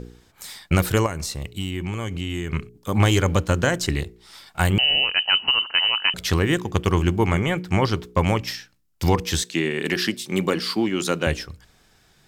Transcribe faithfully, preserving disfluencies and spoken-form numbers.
на фрилансе. И многие мои работодатели, они к человеку, который в любой момент может помочь творчески решить небольшую задачу.